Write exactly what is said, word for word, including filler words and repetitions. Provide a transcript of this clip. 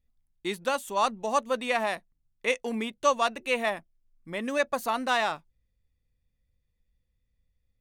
ਇਸ ਦਾ ਸੁਆਦ ਬਹੁਤ ਵਧੀਆ ਹੈ। ਇਹ ਉਮੀਦ ਤੋਂ ਵਧ ਕੇ ਹੈ, ਮੈਨੂੰ ਇਹ ਪਸੰਦ ਆਇਆ।